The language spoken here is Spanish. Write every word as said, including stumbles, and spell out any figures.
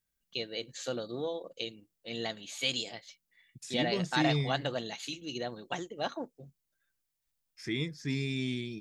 que en solo dúo en, en la miseria. Así. Sí, y ahora, pues, ahora sí. Jugando con la Sylvie quedamos igual debajo. Pues. Sí, sí,